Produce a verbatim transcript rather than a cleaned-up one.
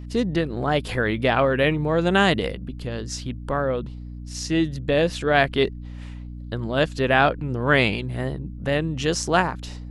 Sid didn't like Harry Goward any more than I did, because he'd borrowed Sid's best racket and left it out in the rain, and then just laughed.